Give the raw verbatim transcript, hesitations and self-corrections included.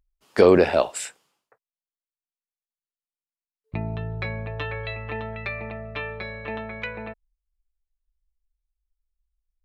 Go to health.